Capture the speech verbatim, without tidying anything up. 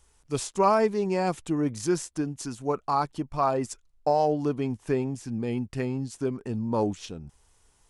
The striving after existence is what occupies all living things and maintains them in motion.